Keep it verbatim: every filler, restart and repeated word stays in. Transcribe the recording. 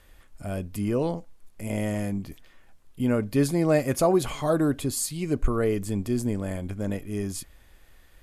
uh, deal. And, you know, Disneyland, it's always harder to see the parades in Disneyland than it is